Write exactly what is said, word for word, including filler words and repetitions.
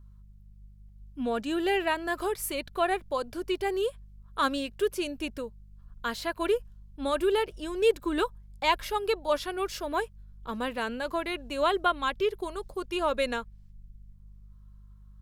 Modular রান্নাঘর set করার পদ্ধতিটা নিয়ে আমি একটু চিন্তিত। আশা করি মডুলার ইউনিটগুলো একসঙ্গে বসানোর সময় আমার রান্নাঘরের দেওয়াল বা মাটির কোনও ক্ষতি হবে না।